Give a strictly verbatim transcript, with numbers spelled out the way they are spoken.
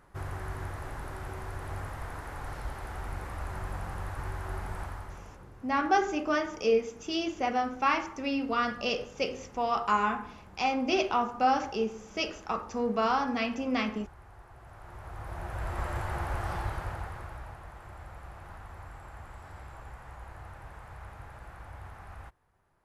Number sequence is T seven five three one eight six four R and date of birth is sixth October nineteen ninety.